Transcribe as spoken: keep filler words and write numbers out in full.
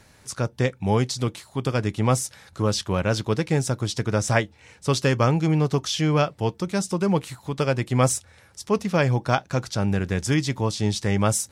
使ってもう一度聞くことができます。詳しくはラジコで検索してください。そして番組の特集はポッドキャストでも聞くことができます。 Spotify ほか各チャンネルで随時更新しています。